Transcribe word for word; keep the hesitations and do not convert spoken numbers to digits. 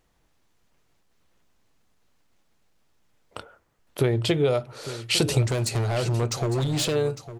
对，这个是挺赚钱的，还有什么宠物医生，